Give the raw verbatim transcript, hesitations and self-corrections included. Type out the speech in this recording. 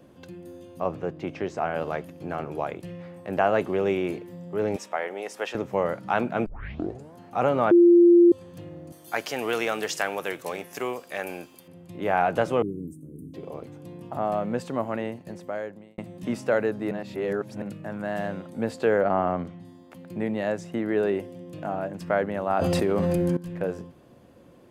of the teachers are like non-white, and that like really really inspired me, especially for I'm I'm I don't know I can really understand what they're going through, and yeah, that's what really inspired me to like. Uh, Mister Mahoney inspired me. He started the initiation, and then Mister Um, Nunez, he really uh, inspired me a lot too, because